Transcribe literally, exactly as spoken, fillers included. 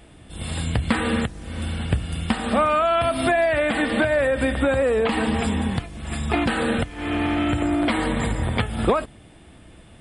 Oh, baby, baby, baby. What?